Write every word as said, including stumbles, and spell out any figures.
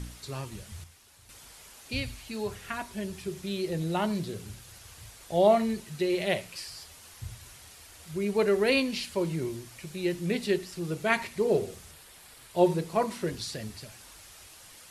Slavia. If you happen to be in London on day X, we would arrange for you to be admitted through the back door of the conference center